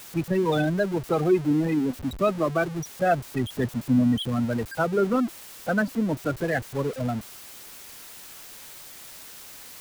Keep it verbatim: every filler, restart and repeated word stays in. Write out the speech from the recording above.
هیته آینده گفتارهای دنیای اقتصاد و بر بیشتر پیشکشی کنده می شوند، ولی قبل از آن نشر مختصر اخبار عالم.